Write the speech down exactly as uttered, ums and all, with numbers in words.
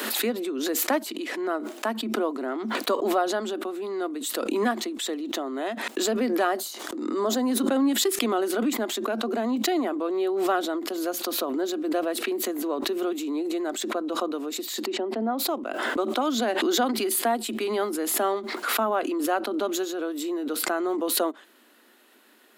stwierdził, że stać ich na taki program, to uważam, że powinno być to inaczej przeliczone, żeby dać, może nie zupełnie wszystkim, ale zrobić na przykład ograniczenia, bo nie uważam też za stosowne, żeby dawać pięćset złotych w rodzinie, gdzie na przykład dochodowość jest trzy tysiące na osobę. Bo to, że rząd jest stać i pieniądze są, chwała im za to, dobrze, że rodziny dostaną, bo są